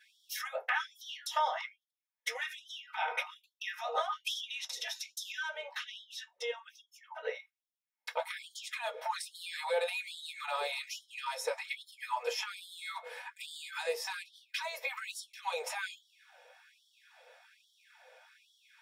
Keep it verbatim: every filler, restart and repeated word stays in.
throughout time, driven you back, give up, is to just determine clues and deal with them purely. Okay, just going to pause you, when you and I, you know, I said that you were on the show, you, you, and they said, please be ready to point out